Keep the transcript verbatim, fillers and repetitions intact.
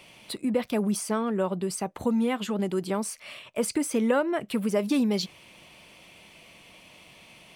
Hubert Kawissin lors de sa première journée d'audience. Est-ce que c'est l'homme que vous aviez imaginé ?